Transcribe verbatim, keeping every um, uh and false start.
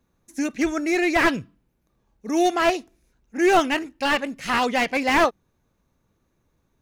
เสือพิมพ์วันนี้หรือยังรู้ไหมเรื่องนั้นกลายเป็นข่าวใหญ่ไปแล้ว